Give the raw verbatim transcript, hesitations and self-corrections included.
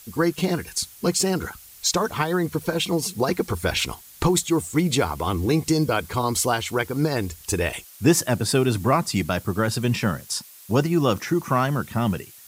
Great candidates, like Sandra. Start hiring professionals like a professional. Post your free job on linkedin dot com slash recommend today. This episode is brought to you by Progressive Insurance. Whether you love true crime or comedy,